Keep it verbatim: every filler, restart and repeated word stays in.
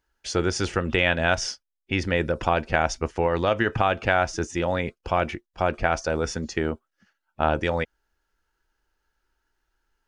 So this is from Dan S. He's made the podcast before. Love your podcast. It's the only pod- podcast I listen to. Uh, the only